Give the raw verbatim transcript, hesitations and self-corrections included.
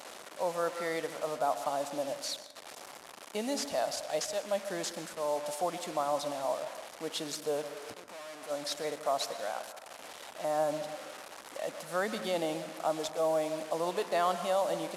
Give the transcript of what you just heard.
over a period of, of about five minutes. In this test, I set my cruise control to forty-two miles an hour, which is the line going straight across the graph. And at the very beginning, I was going a little bit downhill, and you can